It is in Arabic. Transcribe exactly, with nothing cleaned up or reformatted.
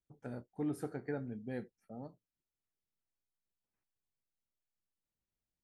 انت بكل ثقه كده من الباب، فاهم؟